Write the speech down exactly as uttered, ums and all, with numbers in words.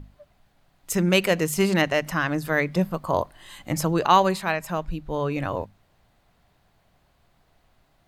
to make a decision at that time is very difficult. And so we always try to tell people, you know,